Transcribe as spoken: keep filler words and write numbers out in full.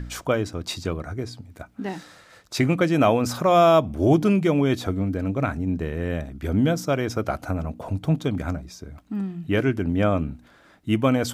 추가해서 지적을 하겠습니다. 네. 지금까지 나온 설화 모든 경우에 적용되는 건 아닌데 몇몇 사례에서 나타나는 공통점이 하나 있어요. 음. 예를 들면 이번에